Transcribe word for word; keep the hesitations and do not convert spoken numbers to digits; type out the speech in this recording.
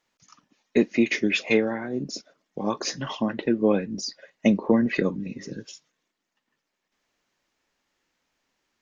It features hayrides, walks in haunted woods, and cornfield mazes.